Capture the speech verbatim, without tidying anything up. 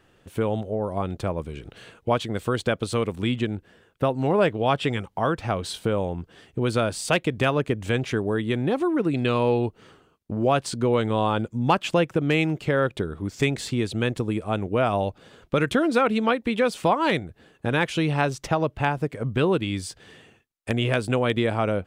film or on television. Watching the first episode of Legion felt more like watching an art house film. It was a psychedelic adventure where you never really know what's going on, much like the main character who thinks he is mentally unwell, but it turns out he might be just fine and actually has telepathic abilities, and he has no idea how to